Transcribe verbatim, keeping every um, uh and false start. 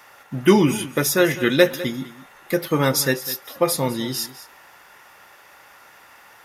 douze passage de Latry, quatre-vingt-sept, trois cent dix,